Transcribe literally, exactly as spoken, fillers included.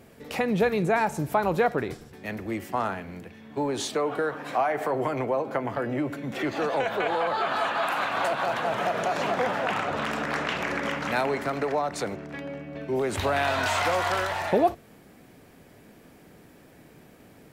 Ken Jennings asks in Final Jeopardy. And we find, who is Stoker? I, for one, welcome our new computer overlord. Now we come to Watson. Who is Bram Stoker? Well, what